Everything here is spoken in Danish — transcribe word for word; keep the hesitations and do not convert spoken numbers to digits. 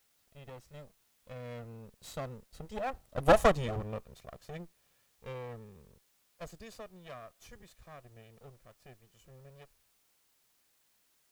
i deres liv, øh, som, som de er, og hvorfor de er onde og den slags, ikke? Øh, altså det er sådan, jeg typisk har det med en ond karakter i videospil, men jeg